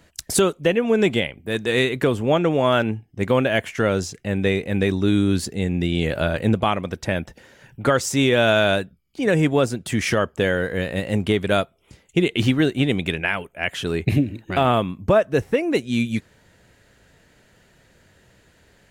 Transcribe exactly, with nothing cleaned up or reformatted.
So they didn't win the game. It goes one to one. They go into extras, and they and they lose in the uh, in the bottom of the tenth. Garcia, you know, he wasn't too sharp there and, and gave it up. He he really he didn't even get an out actually. Right. Um, but the thing that you you